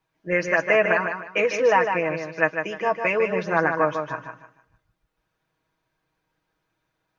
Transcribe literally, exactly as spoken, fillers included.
Des de terra és la que es practica a peu des de la costa.